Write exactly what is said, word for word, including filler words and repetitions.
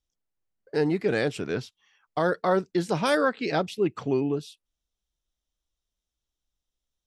and you can answer this, are, are, is the hierarchy absolutely clueless?